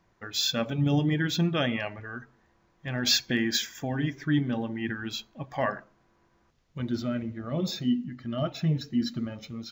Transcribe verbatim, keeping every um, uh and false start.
are seven millimeters in diameter and are spaced forty-three millimeters apart. When designing your own seat, you cannot change these dimensions